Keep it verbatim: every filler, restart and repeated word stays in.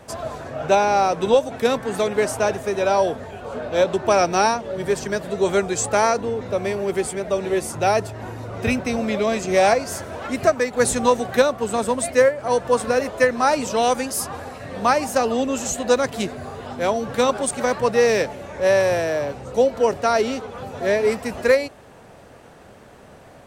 da, do novo campus da Universidade Federal é, do Paraná, um investimento do governo do estado, também um investimento da universidade, trinta e um milhões de reais. E também com esse novo campus nós vamos ter a possibilidade de ter mais jovens, mais alunos estudando aqui. É um campus que vai poder é, comportar aí é, entre três